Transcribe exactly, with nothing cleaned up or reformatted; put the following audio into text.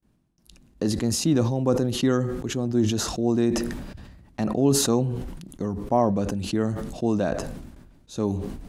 as you can see, the home button here, what you want to do is just hold it, and also your power button here, hold that. So